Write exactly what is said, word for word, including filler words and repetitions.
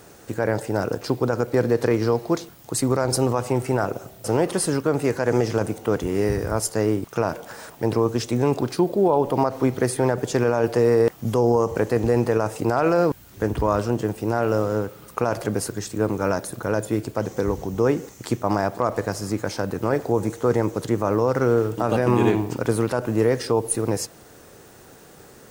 Picarea în finală. Ciucu, dacă pierde trei jocuri, cu siguranță nu va fi în finală. Noi trebuie să jucăm fiecare meci la victorie, e, asta e clar. Pentru că câștigând cu Ciucu, automat pui presiunea pe celelalte două pretendente la finală. Pentru a ajunge în finală, clar trebuie să câștigăm Galațiu. Galațiu e echipa de pe locul doi, echipa mai aproape, ca să zic așa, de noi. Cu o victorie împotriva lor avem direct. rezultatul direct și o opțiune.